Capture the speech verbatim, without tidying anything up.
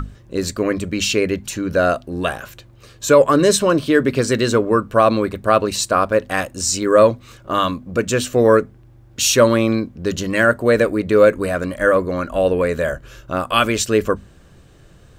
is going to be shaded to the left. So on this one here, because it is a word problem, we could probably stop it at zero. Um, but just for showing the generic way that we do it, we have an arrow going all the way there. Uh, obviously, for